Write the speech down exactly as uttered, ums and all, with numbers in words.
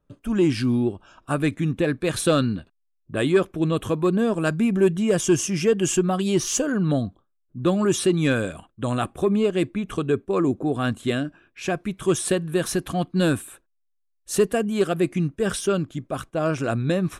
tous les jours avec une telle personne. D'ailleurs, pour notre bonheur, la Bible dit à ce sujet de se marier seulement dans le Seigneur, dans la première épître de Paul aux Corinthiens, chapitre sept, verset trente-neuf, c'est-à-dire avec une personne qui partage la même